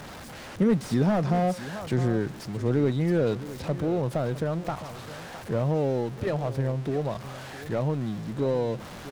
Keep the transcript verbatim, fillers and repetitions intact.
因为吉他它就是怎么说，这个音乐它波动的范围非常大，然后变化非常多嘛，然后你一个